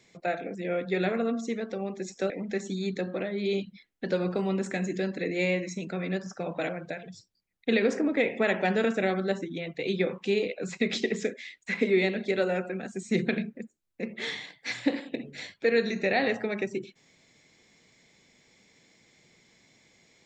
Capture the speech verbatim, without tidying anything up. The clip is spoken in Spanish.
contarlos. Yo, yo la verdad sí me tomo un tecito, un tecillito por ahí, me tomo como un descansito entre diez y cinco minutos como para aguantarlos. Y luego es como que, ¿para cuándo reservamos la siguiente? Y yo, ¿qué? O sea, que eso, o sea, yo ya no quiero darte más sesiones. Pero es literal, es como que sí.